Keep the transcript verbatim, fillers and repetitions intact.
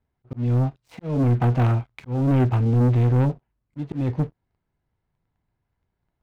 그러며 체험을 받아 교훈을 받는 대로 믿음의 국